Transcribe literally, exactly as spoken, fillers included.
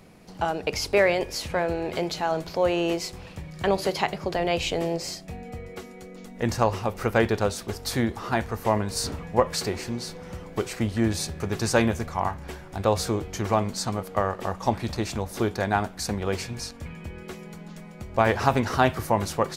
Um, experience from Intel employees and also technical donations. Intel have provided us with two high-performance workstations which we use for the design of the car and also to run some of our, our computational fluid dynamic simulations. By having high-performance workstations,